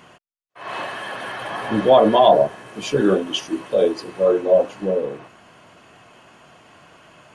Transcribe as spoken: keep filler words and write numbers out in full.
In Guatemala, the sugar industry plays a very large role.